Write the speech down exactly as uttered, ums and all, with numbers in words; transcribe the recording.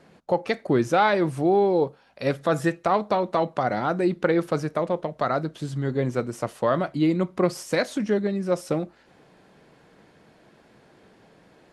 qualquer coisa. Ah, eu vou é, fazer tal, tal, tal parada, e para eu fazer tal, tal, tal parada, eu preciso me organizar dessa forma. E aí, no processo de organização,